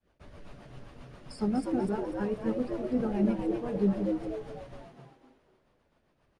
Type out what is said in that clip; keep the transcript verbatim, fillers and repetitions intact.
Son mastodonte a été retrouvé dans la nécropole de Lille.